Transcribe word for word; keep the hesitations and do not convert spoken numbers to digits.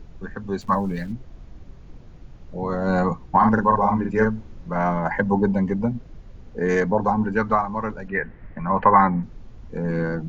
بيحبوا يسمعوا له يعني. و... وعندك برضه عمرو دياب، بحبه جدا جدا. إيه برضه عمرو دياب ده على مر الأجيال، يعني هو طبعا إيه